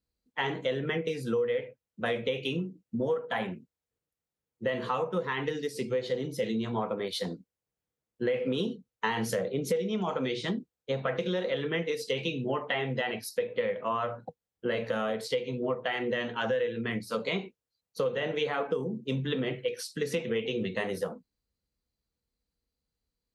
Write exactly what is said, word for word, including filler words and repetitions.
an element is loaded by taking more time. Then how to handle this situation in Selenium automation? Let me answer. In Selenium automation, a particular element is taking more time than expected, or like uh, it's taking more time than other elements, okay? So then we have to implement explicit waiting mechanism.